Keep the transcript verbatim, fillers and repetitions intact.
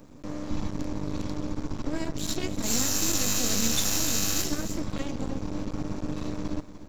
Вообще-то я тоже сегодня в школу в двенадцать пойду.